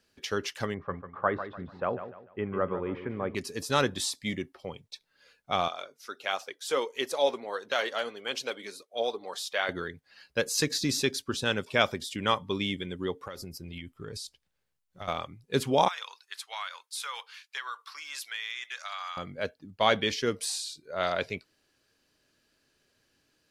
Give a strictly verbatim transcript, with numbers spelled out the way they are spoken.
church coming from Christ himself in Revelation. Like it's it's not a disputed point uh, for Catholics. So it's all the more, I, I only mention that because it's all the more staggering that sixty-six percent of Catholics do not believe in the real presence in the Eucharist. Um, it's wild. It's wild. So there were pleas made um, at by bishops, uh, I think,